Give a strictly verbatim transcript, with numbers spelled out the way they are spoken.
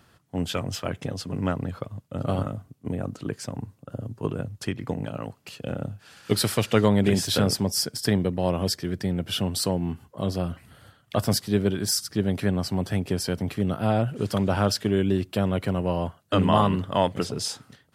hon känns verkligen som en människa eh, ja. med liksom eh, både tillgångar och eh, också första gången det inte känns som att Strindberg bara har skrivit in en person som alltså, att han skriver, skriver en kvinna som man tänker sig att en kvinna är, utan det här skulle ju lika gärna kunna vara en, en man. man. Ja, precis.